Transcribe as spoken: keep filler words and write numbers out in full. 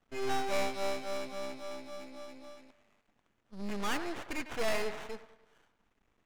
Внимание встречающих!